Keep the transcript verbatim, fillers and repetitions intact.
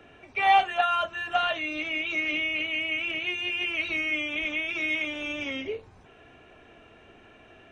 के रियाज लाई